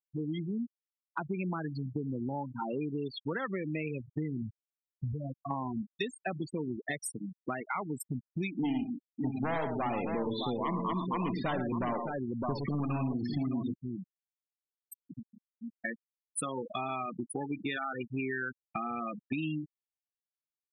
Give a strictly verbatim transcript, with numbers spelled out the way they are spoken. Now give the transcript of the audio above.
the reason. I think it might have just been the long hiatus, whatever it may have been. But um, this episode was excellent. Like I was completely involved by it, though. So I'm I'm I'm excited about what's going on in the season. Okay. So uh, before we get out of here, uh, B,